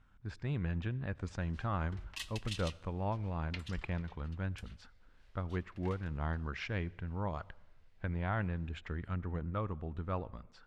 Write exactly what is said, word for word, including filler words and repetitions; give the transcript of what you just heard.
The steam engine, at the same time, opened up the long line of mechanical inventions, by which wood and iron were shaped and wrought, and the iron industry underwent notable developments.